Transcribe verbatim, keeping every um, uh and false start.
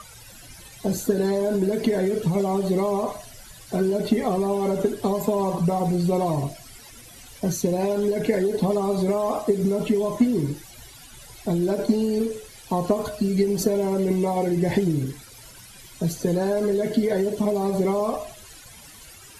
السلام لك أيتها العذراء التي أنارت الآفاق بعد الظلام. السلام لك أيتها العذراء ابنة وقيم التي عتقت جنسنا من نار الجحيم. السلام لك أيتها العذراء